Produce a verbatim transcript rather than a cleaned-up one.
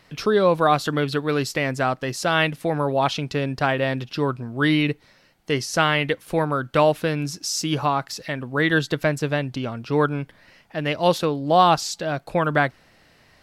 The trio of roster moves that really stands out. They signed former Washington tight end Jordan Reed. They signed former Dolphins, Seahawks, and Raiders defensive end Dion Jordan. And they also lost uh, cornerback